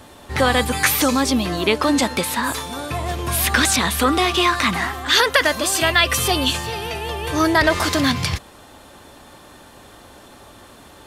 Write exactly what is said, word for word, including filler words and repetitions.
変わらずクソ真面目に入れ込んじゃってさ、少し遊んであげようかな。あんただって知らないくせに女のことなんて。